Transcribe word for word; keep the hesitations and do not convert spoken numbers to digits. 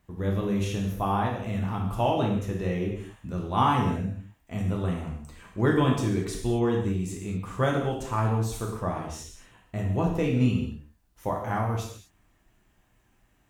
Revelation five, and I'm calling today The Lion and the Lamb. We're going to explore these incredible titles for Christ and what they mean for our